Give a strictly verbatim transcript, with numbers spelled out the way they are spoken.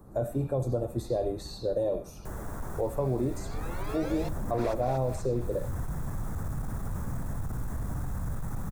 a fi que els beneficiaris hereus o afavorits puguin al·legar el seu dret.